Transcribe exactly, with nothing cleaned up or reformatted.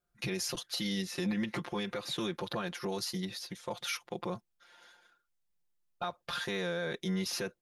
qu'elle est sortie. C'est limite le premier perso et pourtant elle est toujours aussi, si forte, je comprends pas. Après, euh, Initiate